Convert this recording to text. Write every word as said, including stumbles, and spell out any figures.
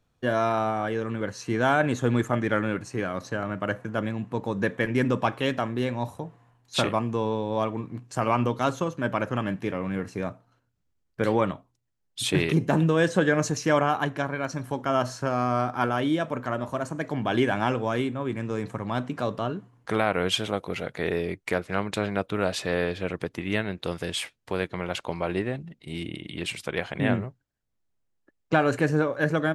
Ya he ido a la universidad, ni soy muy fan de ir a la universidad. O sea, me parece también un poco, dependiendo para qué, también, ojo, Sí. salvando algún, salvando casos, me parece una mentira la universidad. Pero bueno, Sí, quitando eso, yo no sé si ahora hay carreras enfocadas a, a la I A, porque a lo mejor hasta te convalidan algo ahí, ¿no? Viniendo de informática o tal. claro, esa es la cosa, que, que al final muchas asignaturas se, se repetirían, entonces puede que me las convaliden y, y eso estaría genial, Mm. ¿no? Claro, es que es, eso- es lo que